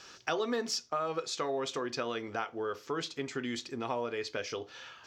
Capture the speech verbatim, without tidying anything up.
elements of Star Wars storytelling that were first introduced in the holiday special